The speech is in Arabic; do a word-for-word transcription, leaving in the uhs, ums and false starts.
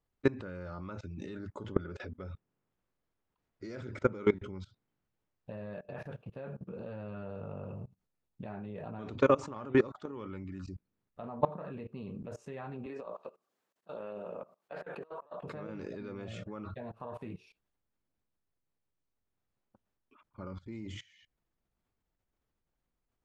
انت عامة ايه الكتب اللي بتحبها؟ ايه اخر كتاب قريته مثلا؟ آه، آخر كتاب آه، يعني وانت أنا بتقرا اصلا عربي اكتر ولا انجليزي؟ أنا بقرأ الاتنين، بس يعني إنجليزي أكتر. آه، آخر كتاب قرأته كان كمان ايه ده؟ كان ماشي. وانا كان الخرافيش. خرافيش.